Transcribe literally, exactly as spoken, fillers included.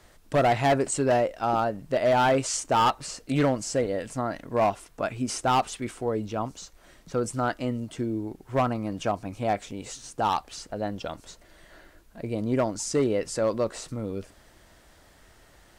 but I have it so that uh, the A I stops. You don't say it, it's not rough, but he stops before he jumps. So it's not into running and jumping. He actually stops and then jumps. Again, you don't see it, so it looks smooth.